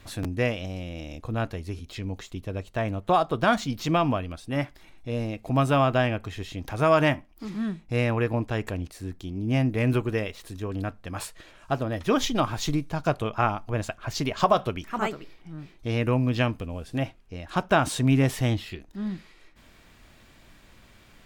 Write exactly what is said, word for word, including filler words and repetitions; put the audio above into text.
ますんで、えー、このあたりぜひ注目していただきたいのと、あと男子いちまんもありますね。えー、駒澤大学出身田澤廉、うんうんえー、オレゴン大会に続きにねん連続で出場になってます。あとね女子の走り高とあごめんなさい走り幅跳び、幅跳び、うんえー、ロングジャンプのですね、えー、畑すみれ選手、うん